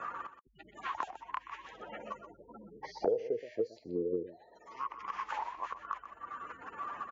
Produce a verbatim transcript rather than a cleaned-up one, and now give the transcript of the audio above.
Саша счастливый.